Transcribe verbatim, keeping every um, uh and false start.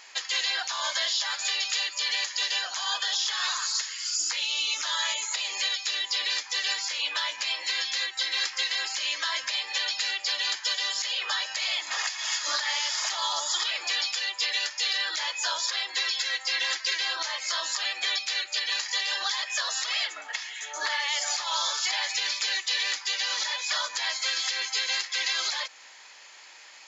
All the shots, do do do do do do. All the shots. See my fin, do do do do do do. See my fin, do do do do do do. See my fin, do do do do do do. See my fin. Let's all swim, do do do do do. Let's all swim, do do do do do. Let's all swim, do do do do do. Let's all swim. Let's all dance, do do do do do. Let's all dance, do do do do do.